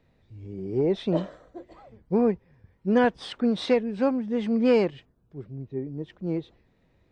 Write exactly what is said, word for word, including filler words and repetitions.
É, sim. Oi, nada de se conhecer os homens das mulheres. Pois muita não se conhece.